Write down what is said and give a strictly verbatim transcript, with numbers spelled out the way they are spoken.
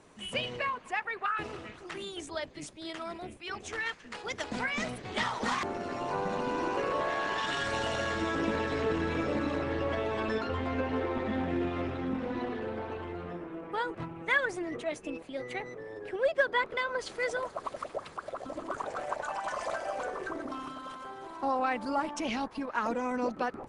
Seatbelts, everyone! Please let this be a normal field trip. With a friend? No! Well, that was an interesting field trip. Can we go back now, Miss Frizzle? Oh, I'd like to help you out, Arnold, but